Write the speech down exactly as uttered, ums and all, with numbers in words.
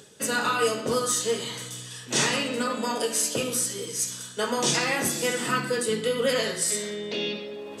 All your bullshit. Ain't no more excuses. No more asking, how could you do this?